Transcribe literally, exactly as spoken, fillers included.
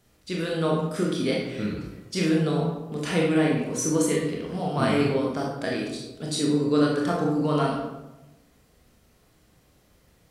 自分の空気で、うん、自分のタイムラインを過ごせるけども、まあ、英語だったり、まあ、中国語だったり多国語な